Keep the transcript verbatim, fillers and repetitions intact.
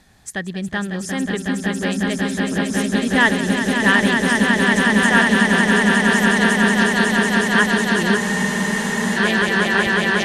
Sta diventando sempre più frequente la possibilità di visitare i